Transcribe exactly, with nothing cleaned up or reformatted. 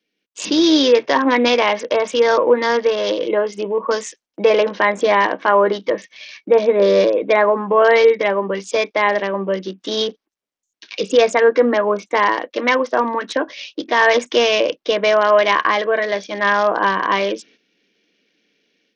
Sí, de todas maneras, ha sido uno de los dibujos de la infancia favoritos, desde Dragon Ball, Dragon Ball Z, Dragon Ball G T. Y sí, es algo que me gusta que me ha gustado mucho, y cada vez que que veo ahora algo relacionado a a es